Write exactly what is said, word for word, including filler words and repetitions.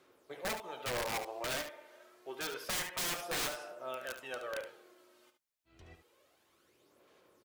We open the door all the way. We'll do the same process uh, at the other end.